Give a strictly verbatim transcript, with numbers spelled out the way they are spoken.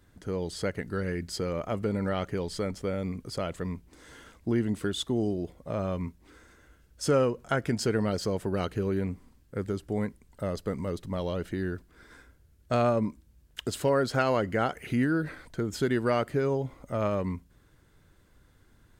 till second grade. So I've been in Rock Hill since then, aside from leaving for school. Um, so I consider myself a Rock Hillian at this point. I spent most of my life here. Um, as far as how I got here to the city of Rock Hill, um,